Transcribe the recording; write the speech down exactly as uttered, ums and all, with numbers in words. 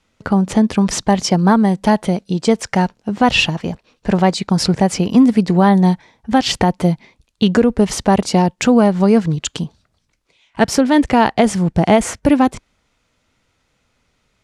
Centrum Wsparcia Mamy, Taty i Dziecka w Warszawie. Prowadzi konsultacje indywidualne, warsztaty i grupy wsparcia Czułe Wojowniczki. Absolwentka S W P S prywatnie